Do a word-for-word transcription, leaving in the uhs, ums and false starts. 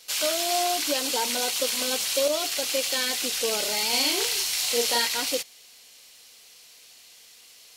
tuh biar nggak meletup-meletup ketika digoreng. Kita kasih